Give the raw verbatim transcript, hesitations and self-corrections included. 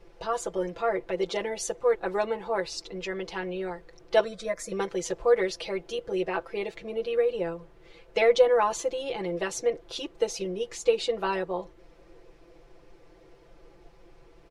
Possible in part by the generous support of Roman Horst in Germantown, New York. W G X C monthly supporters care deeply about creative community radio. Their generosity and investment keep this unique station viable.